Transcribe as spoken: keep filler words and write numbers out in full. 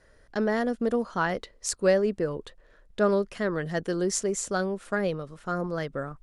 A man of middle height, squarely built, Donald Cameron had the loosely slung frame of a farm labourer.